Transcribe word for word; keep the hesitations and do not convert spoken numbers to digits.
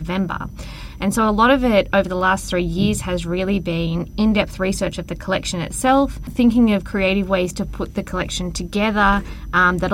November. And so a lot of it over the last three years has really been in-depth research of the collection itself, thinking of creative ways to put the collection together um, that